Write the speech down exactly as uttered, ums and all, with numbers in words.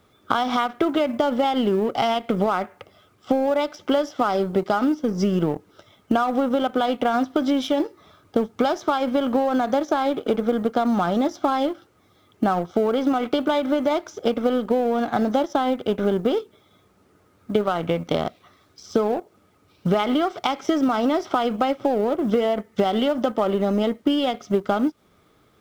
I have to get the value at what four x plus five becomes zero. Now we will apply transposition. So plus five will go another side, it will become minus five. Now four is multiplied with x, it will go on another side, it will be divided there. So value of x is minus five by four, where value of the polynomial px becomes